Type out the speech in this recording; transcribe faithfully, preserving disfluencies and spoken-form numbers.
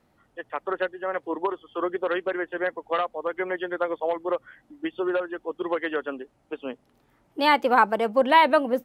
जे छात्र छात्री जो पूर्व सुरक्षित रही पारे से कड़ा पदक्षेप नहीं संबलपुर विश्वविद्यालय जो कर्तृपक्ष अच्छा निहाती भाव में बुर्ला